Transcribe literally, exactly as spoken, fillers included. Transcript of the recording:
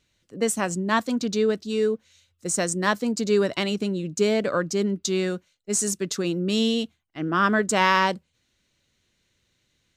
This has nothing to do with you. This has nothing to do with anything you did or didn't do. This is between me and mom or dad.